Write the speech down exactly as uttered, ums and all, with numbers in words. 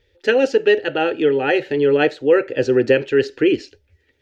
Tell us a bit about your life and your life's work as a Redemptorist priest.